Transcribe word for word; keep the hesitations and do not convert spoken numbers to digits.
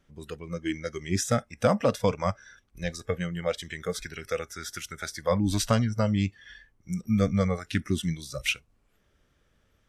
z dowolnego innego miejsca i ta platforma, jak zapewniał mnie Marcin Pienkowski, dyrektor artystyczny festiwalu, zostanie z nami na, na, na taki plus minus zawsze.